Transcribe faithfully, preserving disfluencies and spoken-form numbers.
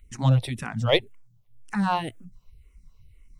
one or two times, right? Uh,